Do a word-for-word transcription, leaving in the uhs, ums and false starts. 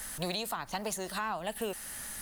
อยู่ดีฝากฉันไปซื้อข้าวแล้วคือ